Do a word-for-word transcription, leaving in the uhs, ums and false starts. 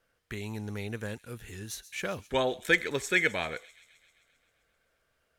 being in the main event of his show. Well, think. Let's think about it.